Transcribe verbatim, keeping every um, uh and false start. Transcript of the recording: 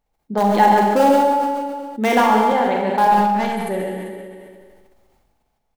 Donc, il y a le cas mélangé avec le père prince de